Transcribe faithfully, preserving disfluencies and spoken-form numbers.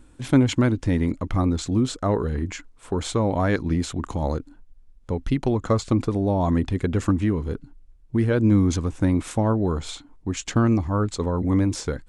I finished meditating upon this loose outrage, for so I at least would call it, though people accustomed to the law may take a different view of it. We had news of a thing far worse, which turned the hearts of our women sick.